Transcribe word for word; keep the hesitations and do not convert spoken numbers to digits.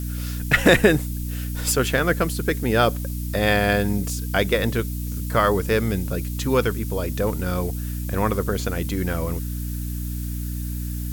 And so Chandler comes to pick me up, and I get into the car with him and like two other people I don't know, and one other person I do know, and